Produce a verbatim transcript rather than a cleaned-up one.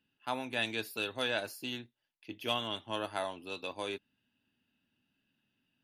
همان گنگسترهای اصیل که جان آنها را حرامزادههای